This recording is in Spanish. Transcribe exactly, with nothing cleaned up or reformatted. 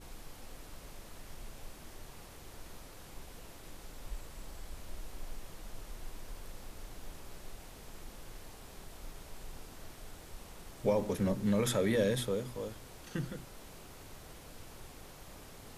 Wow, pues no, no lo sabía eso, eh, joder.